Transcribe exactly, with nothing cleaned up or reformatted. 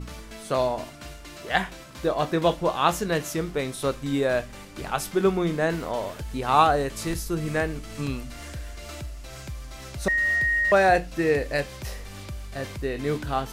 Så ja, det, og det var på Arsenals hjemmebane, så de, uh, de har spillet mod hinanden, og de har uh, testet hinanden. Mm. Så tror jeg, at, uh, at, at uh, Newcastle